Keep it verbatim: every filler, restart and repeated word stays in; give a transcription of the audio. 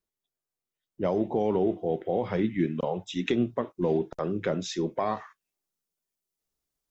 有個老婆婆喺元朗紫荊北路等緊小巴